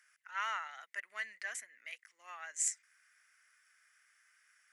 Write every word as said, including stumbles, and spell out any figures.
Ah, but one doesn't make laws.